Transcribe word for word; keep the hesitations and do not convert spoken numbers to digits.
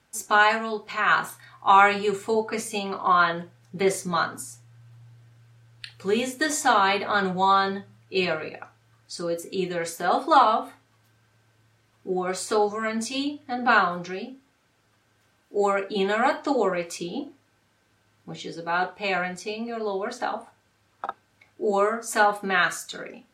spiral path are you focusing on this month? Please decide on one area. So it's either self-love, or sovereignty and boundary, or inner authority, which is about parenting your lower self, or self-mastery,